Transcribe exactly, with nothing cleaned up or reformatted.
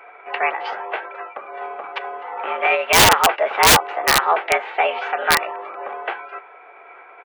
printers. And there you go. I hope this helps, and I hope this saves some money.